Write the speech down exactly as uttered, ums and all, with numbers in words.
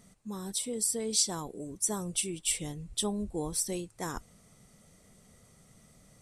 麻雀虽小，五脏俱全；中国虽大，